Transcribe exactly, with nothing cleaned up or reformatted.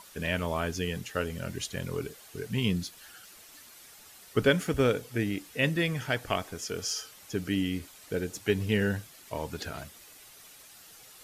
and analyzing it and trying to understand what it, what it means. But then for the, the ending hypothesis to be that it's been here all the time.